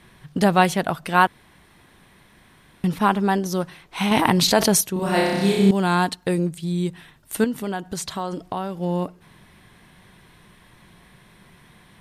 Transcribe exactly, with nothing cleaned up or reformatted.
Und da war ich halt auch gerade, mein Vater meinte so, hä, anstatt dass du halt jeden Monat irgendwie fünfhundert bis tausend Euro